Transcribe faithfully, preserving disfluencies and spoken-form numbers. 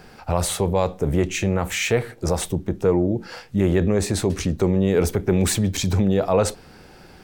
hlasovat většina všech zastupitelů. Je jedno, jestli jsou přítomní, respektive musí být přítomní, ale